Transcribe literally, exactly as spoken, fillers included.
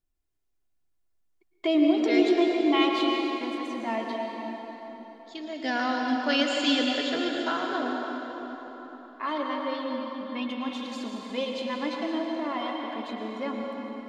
Tem muita E gente aí na internet dessa cidade. Que legal, não conhecia, nunca tinha ouvido falar não. Ah, ela vem vende um monte de sorvete, ainda mais que é nessa época de dezembro.